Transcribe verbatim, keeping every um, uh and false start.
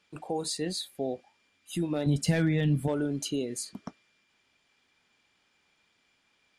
courses for humanitarian volunteers.